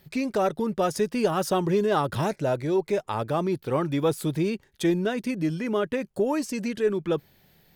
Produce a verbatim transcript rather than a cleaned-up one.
booking કારકુન પાસેથી આ સાંભળીને આઘાત લાગ્યો કે આગામી ત્રણ દિવસ સુધી ચેન્નઈથી દિલ્હી માટે કોઈ સીધી ટ્રેન ઉપલબ્ધ